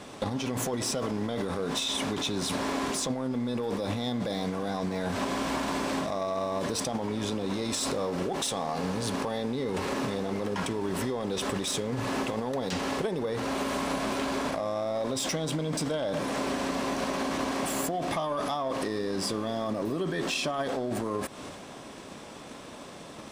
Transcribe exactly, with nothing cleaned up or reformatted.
one hundred forty-seven megahertz, which is somewhere in the middle of the ham band around there. Uh, this time I'm using a Yaesu uh, Wuxon. This is brand new, and I'm going to do a review on this pretty soon. Don't know when. But anyway, uh, let's transmit into that. Full power out is around a little bit shy over